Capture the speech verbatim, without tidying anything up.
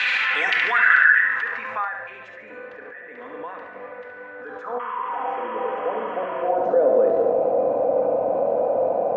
or one hundred fifty-five H P, depending on the model. The towing capacity of the twenty twenty-four Trailblazer